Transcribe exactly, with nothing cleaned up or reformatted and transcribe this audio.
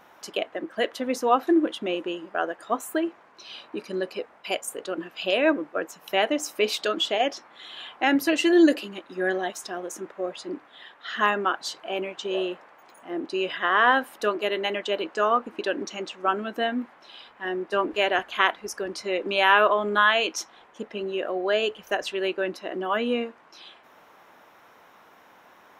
to get them clipped every so often, which may be rather costly. You can look at pets that don't have hair, with birds have feathers, fish don't shed. Um, so it's really looking at your lifestyle that's important. How much energy um, do you have? Don't get an energetic dog if you don't intend to run with them. Um, don't get a cat who's going to meow all night, keeping you awake, if that's really going to annoy you.